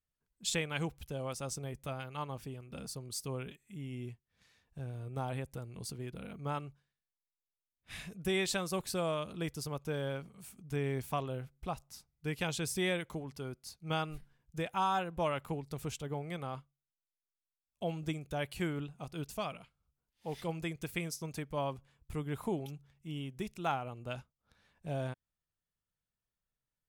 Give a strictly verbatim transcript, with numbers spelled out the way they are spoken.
chaina ihop det och assassinata en annan fiende som står i eh, närheten och så vidare. Men det känns också lite som att det, det faller platt. Det kanske ser coolt ut, men det är bara coolt de första gångerna om det inte är kul att utföra. Och om det inte finns någon typ av progression i ditt lärande. Eh,